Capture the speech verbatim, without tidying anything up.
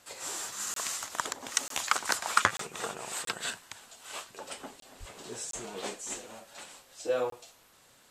This is not a good setup. So